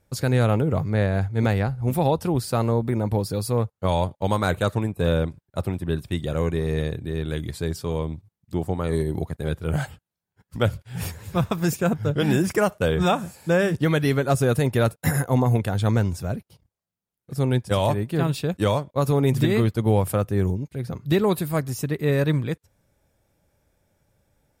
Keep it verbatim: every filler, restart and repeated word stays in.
Vad ska ni göra nu då med, med Meja? Hon får ha trosan och bindan på sig och så... Ja, om man märker att hon inte, att hon inte blir lite piggare och det, det lägger sig, så då får man ju åka till veterinär. Men varför skrattar? Men ni skrattar ju. Va? Nej. Jo, men det är väl, alltså jag tänker att om man, hon kanske har mensvärk. Att hon inte ja, tycker det är kul. Kanske. Ja. Och att hon inte det... vill gå ut och gå för att det är ont liksom. Det låter ju faktiskt rimligt.